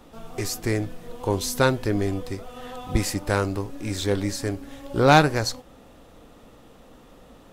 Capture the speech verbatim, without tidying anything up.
estén constantemente visitando y realicen largas